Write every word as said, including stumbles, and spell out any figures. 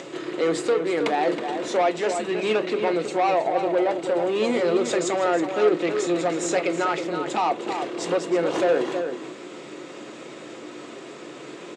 It was still being bad, so I adjusted the needle tip on the throttle all the way up to lean, and it looks like someone already played with it because it was on the second notch from the top. It's supposed to be on the third.